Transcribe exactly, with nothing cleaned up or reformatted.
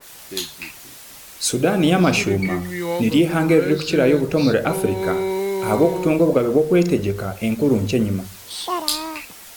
Sudaani y'amashuuma nirihanga eriri kukirayo obuto muri Africa ahabw'okutunga obugabe bw'okwetegeka enkuru nky'enyima.